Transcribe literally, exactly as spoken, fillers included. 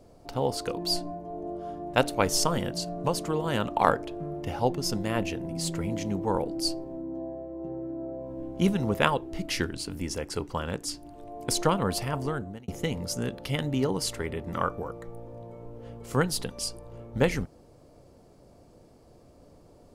telescopes. That's why science must rely on art to help us imagine these strange new worlds. Even without pictures of these exoplanets, astronomers have learned many things that can be illustrated in artwork. For instance, measurements